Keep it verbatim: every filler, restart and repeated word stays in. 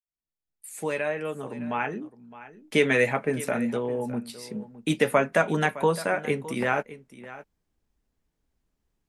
fuera de lo normal que me deja pensando muchísimo. Y te falta una cosa, entidad.